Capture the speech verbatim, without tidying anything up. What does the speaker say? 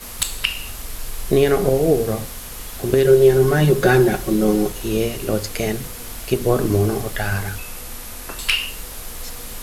Nino Ouru obedo nino ma Uganda onongo iye loc keny ki bot muno otara.